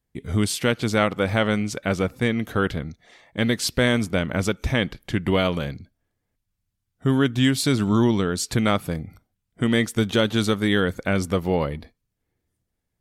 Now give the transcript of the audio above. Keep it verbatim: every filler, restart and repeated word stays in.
who stretches out the heavens as a thin curtain, and expands them as a tent to dwell in, who reduces rulers to nothing, who makes the judges of the earth as the void.